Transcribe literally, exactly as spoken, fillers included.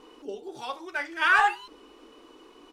โหกูขอกูแต่งงาน